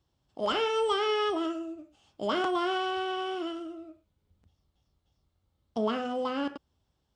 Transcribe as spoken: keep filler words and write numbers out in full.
La la la, la la, la la.